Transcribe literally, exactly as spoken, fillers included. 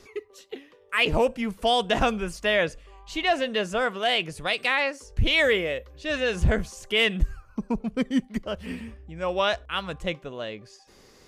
I hope you fall down the stairs. She doesn't deserve legs, right, guys? Period. She doesn't deserve skin. Oh my God. You know what? I'm gonna take the legs.